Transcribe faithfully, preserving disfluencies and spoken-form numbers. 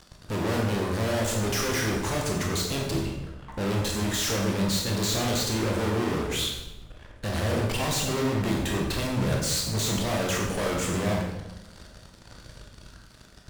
But whether they were cut out from the treasury of Carthage was empty, owing to the extravagance and dishonesty of their rulers, and how impossible it would be to obtain thence the supplies required for the army.